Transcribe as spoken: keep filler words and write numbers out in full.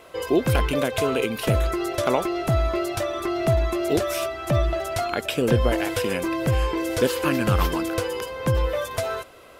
Oops, I think I killed the ink check. Hello? Oops, I killed it by accident. Let's find another one.